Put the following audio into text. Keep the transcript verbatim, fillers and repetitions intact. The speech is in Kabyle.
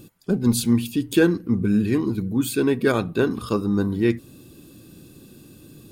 Ad nesmekti kan belli deg ussan-agi iɛeddan xedmen yagi.